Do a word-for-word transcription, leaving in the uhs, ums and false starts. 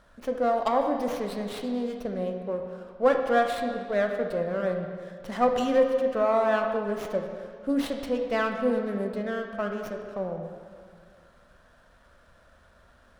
The girl, all the decisions she needed to make were what dress she would wear for dinner, and to help Edith to draw out the list of who should take down whom in the dinner parties at home.